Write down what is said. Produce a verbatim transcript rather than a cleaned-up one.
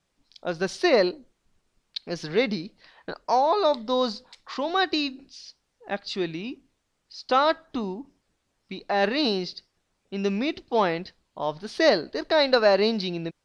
as the cell is ready, and all of those chromatids actually start to be arranged in the midpoint of the cell. They're kind of arranging in the